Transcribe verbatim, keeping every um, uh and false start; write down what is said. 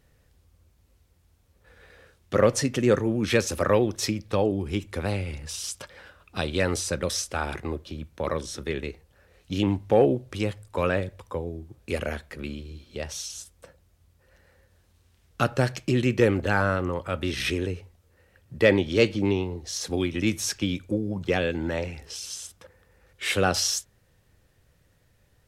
Procitli růže z vroucí touhy kvést a jen se do stárnutí porozvili, jim poupě kolébkou i rakví jest. A tak i lidem dáno, aby žili, den jediný svůj lidský úděl nést. Šla